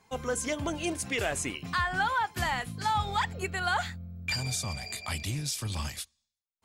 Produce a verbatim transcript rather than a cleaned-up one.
Plus yang menginspirasi. Aloha Plus, lowat gitu loh. Panasonic, ideas for life.